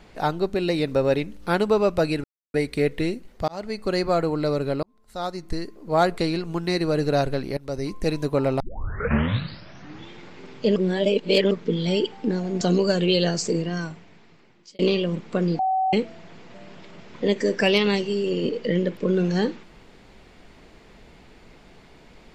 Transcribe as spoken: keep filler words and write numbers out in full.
அங்குப்பிள்ளை என்பவரின் அனுபவ பகிர்வை கேட்டு பார்வை குறைபாடு உள்ளவர்களும் சாதித்து வாழ்க்கையில் முன்னேறி வருகிறார்கள் என்பதை தெரிந்து கொள்ளலாம். என்னுடைய பேர் பிள்ளை. நான் வந்து சமூக அறிவியல் ஆசிரியராக சென்னையில் ஒர்க் பண்ணிட்டேன். எனக்கு கல்யாணம் ஆகி ரெண்டு பொண்ணுங்க.